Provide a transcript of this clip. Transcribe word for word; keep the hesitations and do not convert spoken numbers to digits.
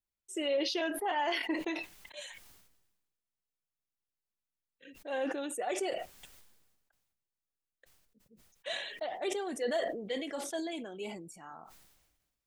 谢谢生菜。呃，恭喜！而且，呃而且我觉得你的那个分类能力很强。